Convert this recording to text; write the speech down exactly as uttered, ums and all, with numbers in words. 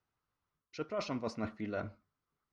Przepraszam was na chwilę.